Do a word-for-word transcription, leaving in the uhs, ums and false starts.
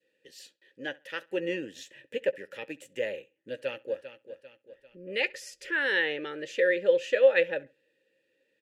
Natakwa News. Pick up your copy today. Natakwa. Next time on the Sherry Hill Show, I have